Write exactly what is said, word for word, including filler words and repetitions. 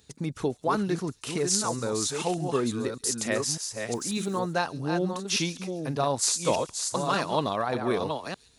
Let me put one little kiss on those Holbury lips, Tess, or even on that warm cheek, and I'll stop. On my honour, I will.